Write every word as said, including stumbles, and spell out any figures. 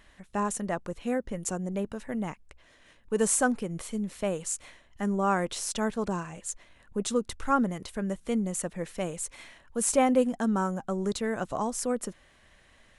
fastened up with hairpins on the nape of her neck, with a sunken, thin face and large, startled eyes, which looked prominent from the thinness of her face, was standing among a litter of all sorts of